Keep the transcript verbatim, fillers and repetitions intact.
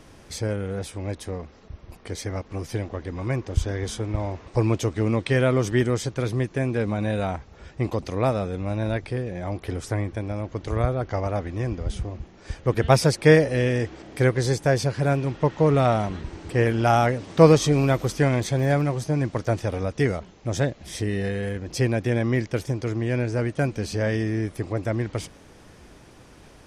Es un hecho que se va a producir en cualquier momento, o sea que eso no, por mucho que uno quiera, los virus se transmiten de manera incontrolada, de manera que, aunque lo están intentando controlar, acabará viniendo. Eso. Lo que pasa es que eh, creo que se está exagerando un poco la que la todo es una cuestión en sanidad, una cuestión de importancia relativa. No sé, si eh, China tiene mil trescientos millones de habitantes y hay cincuenta mil personas